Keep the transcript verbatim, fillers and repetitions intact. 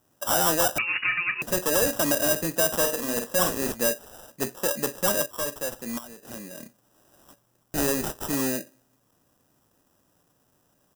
I don't know what to take away from it, and I think that's ultimately the point, is that the, the point of protest, in my opinion, is to